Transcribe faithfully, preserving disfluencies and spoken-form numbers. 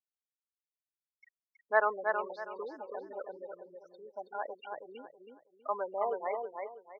Maar ondernemers toe, met andere ondernemers toe, van ah, ik ga niet om een mij